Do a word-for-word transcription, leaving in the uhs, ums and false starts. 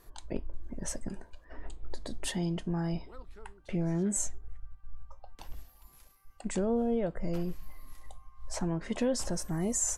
Wait, wait a second. To, to change my appearance. Jewelry, okay. Summon features, that's nice.